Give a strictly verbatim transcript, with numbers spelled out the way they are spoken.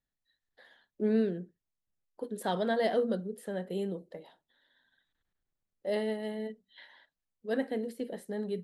امم كنت صعبان عليا قوي مجهود سنتين وبتاع. أه وانا كان نفسي في اسنان